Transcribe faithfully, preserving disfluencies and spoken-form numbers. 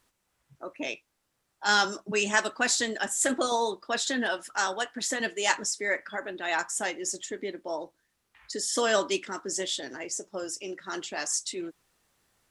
Okay. Um, we have a question, a simple question of uh, what percent of the atmospheric carbon dioxide is attributable to soil decomposition, I suppose, in contrast to